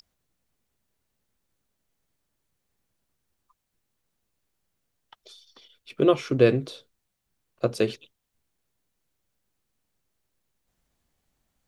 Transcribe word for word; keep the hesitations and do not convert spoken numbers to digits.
Ich bin noch Student, tatsächlich.